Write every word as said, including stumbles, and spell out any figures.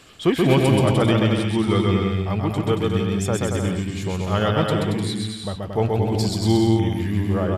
So if you want to actually use Go login, I'm going to drop the link inside the description, and you're going to use my coupon code, which is Go Review, right?